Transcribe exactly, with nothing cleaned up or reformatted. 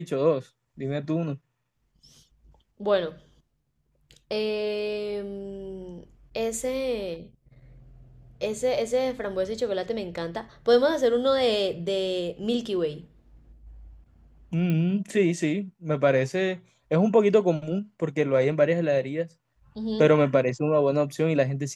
dicho dos. Dime tú uno. Bueno, em, ese, ese, ese de frambuesa y chocolate me encanta. Podemos hacer uno de, de Milky Way. Mm, sí, sí, me parece. Es un poquito común porque lo hay en varias heladerías, Ujú. pero me parece una buena opción y la gente